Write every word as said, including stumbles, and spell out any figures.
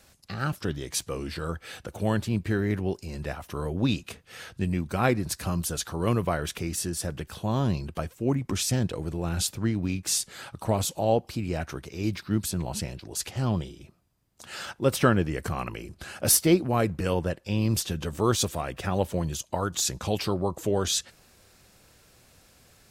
After the exposure, the quarantine period will end after a week. The new guidance comes as coronavirus cases have declined by forty percent over the last three weeks across all pediatric age groups in Los Angeles County. Let's turn to the economy. A statewide bill that aims to diversify California's arts and culture workforce